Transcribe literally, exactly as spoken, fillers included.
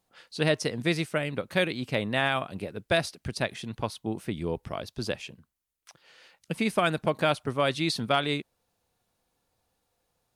So head to invisiframe dot co dot uk now and get the best protection possible for your prized possession. If you find the podcast provides you some value,